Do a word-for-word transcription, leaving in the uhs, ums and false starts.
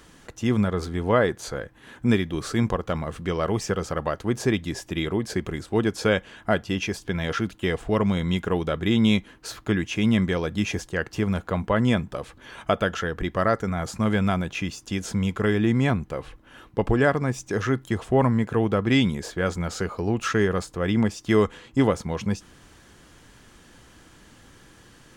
активно развивается. Наряду с импортом в Беларуси разрабатываются, регистрируются и производятся отечественные жидкие формы микроудобрений с включением биологически активных компонентов, а также препараты на основе наночастиц микроэлементов. Популярность жидких форм микроудобрений связана с их лучшей растворимостью и возможностью